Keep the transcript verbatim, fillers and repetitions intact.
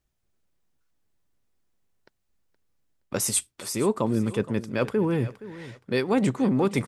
Bah, c'est sup- c'est haut quand même, quatre mètres. Mais après, ouais. Mais ouais, du coup, moi, tec-